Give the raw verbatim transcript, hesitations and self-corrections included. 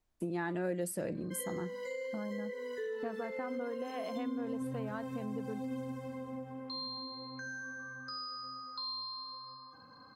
Yani öyle söyleyeyim sana. Aynen. Ya zaten böyle hem böyle seyahat hem de böyle